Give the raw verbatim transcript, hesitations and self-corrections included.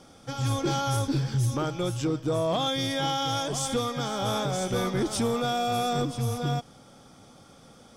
منو جدایی از تو نمیتونم